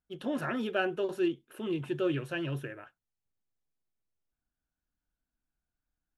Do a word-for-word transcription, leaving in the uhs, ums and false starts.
你通常一般都是风景区都有山有水吧？